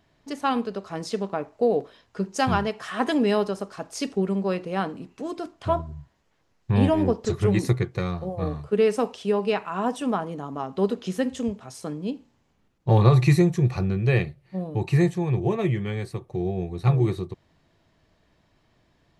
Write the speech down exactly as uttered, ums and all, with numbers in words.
현지 사람들도 관심을 갖고 극장 음, 안에 가득 메워져서 같이 보는 거에 대한 이 뿌듯함? 음. 어, 이런 어, 저 것도 그런 게 좀, 있었겠다. 어, 어. 그래서 기억에 아주 많이 남아. 너도 기생충 봤었니? 어, 나도 기생충 봤는데, 어, 뭐, 기생충은 워낙 유명했었고, 그래서 어, 한국에서도